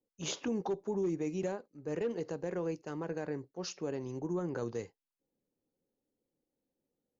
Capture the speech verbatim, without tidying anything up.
Hiztun kopuruei begira, berrehun eta berrogeita hamargarren postuaren inguruan gaude.